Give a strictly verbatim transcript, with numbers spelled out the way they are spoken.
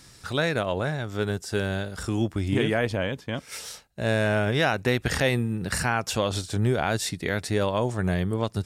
geleden al, hè, hebben we het uh, geroepen hier. Ja, jij zei het, ja. Uh, ja, D P G gaat zoals het er nu uitziet R T L overnemen. Wat